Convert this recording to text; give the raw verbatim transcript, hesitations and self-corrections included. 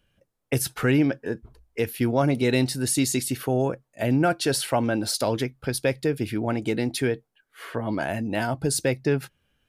it's pretty, if you want to get into the C sixty-four, and not just from a nostalgic perspective, if you want to get into it from a now perspective,